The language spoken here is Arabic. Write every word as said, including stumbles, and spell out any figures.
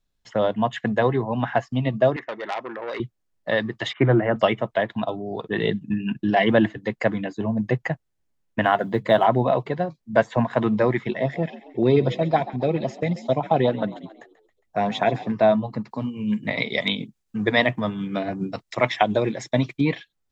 سواء الماتش في الدوري وهم حاسمين الدوري، فبيلعبوا اللي هو ايه، آه، بالتشكيله اللي هي الضعيفه بتاعتهم، او اللعيبه اللي في الدكه بينزلوهم الدكه من على الدكه يلعبوا بقى وكده. بس هم خدوا الدوري في الاخر. وبشجع في الدوري الاسباني الصراحه ريال مدريد. فمش عارف انت ممكن تكون يعني، بما انك ما ما ما بتتفرجش على الدوري الاسباني كتير،